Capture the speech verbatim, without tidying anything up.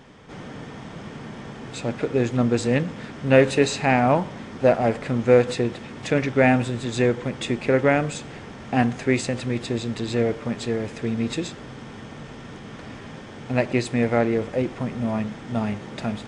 So I put those numbers in. Notice how that I've converted two hundred grams into zero point two kilograms and three centimeters into zero point zero three meters. And that gives me a value of eight point nine nine times